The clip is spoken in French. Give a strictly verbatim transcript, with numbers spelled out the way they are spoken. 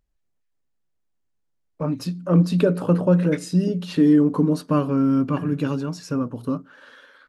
Un petit, un petit quatre trois trois classique et on commence par, euh, par le gardien si ça va pour toi.